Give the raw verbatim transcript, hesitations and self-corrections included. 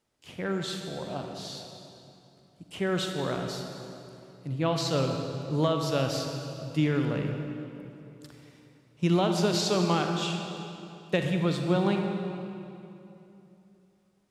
cares for us. He cares for us. And he also loves us dearly. He loves us so much that he was willing